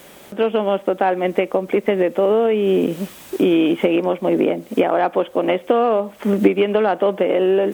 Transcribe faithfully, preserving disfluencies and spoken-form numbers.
Nosotros somos totalmente cómplices de todo y, y seguimos muy bien. Y ahora pues con esto, viviéndolo a tope. Él